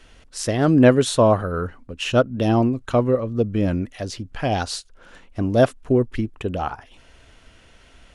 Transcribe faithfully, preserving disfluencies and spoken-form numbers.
Sam never saw her, but shut down the cover of the bin as he passed and left poor Peep to die.